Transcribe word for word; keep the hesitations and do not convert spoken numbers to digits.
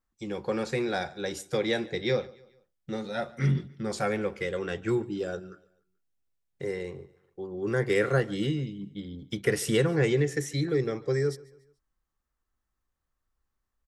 y no conocen la, la historia anterior. No, sa- no saben lo que era una lluvia, no- eh, hubo una guerra allí y, y- y crecieron ahí en ese siglo y no han podido...